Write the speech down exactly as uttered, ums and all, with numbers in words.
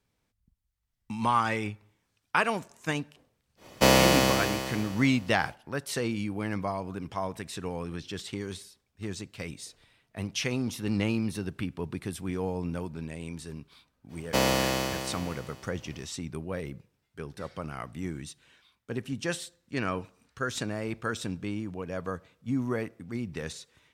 my, I don't think anybody can read that. Let's say you weren't involved in politics at all. It was just here's here's a case, and change the names of the people because we all know the names and we have, have somewhat of a prejudice either way built up on our views. But if you just, you know, person A, person B, whatever, you re- read this,